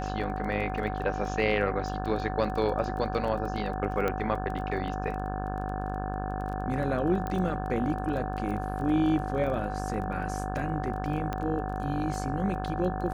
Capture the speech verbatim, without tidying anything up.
recomendación que me, que me quieras hacer o algo así. ¿Tú hace cuánto, hace cuánto no vas a cine? ¿Cuál fue la última peli que viste? Mira, la última película que fui fue hace bastante tiempo y si no me equivoco